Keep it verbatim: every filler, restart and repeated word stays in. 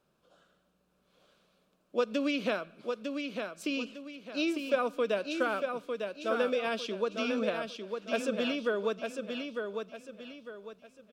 What do we have? What do we have? See, what do we have? Eve See, fell for that Eve trap. Fell for that now trap. let me ask you, what do you have? As a believer, what as a believer, what as a believer, what as a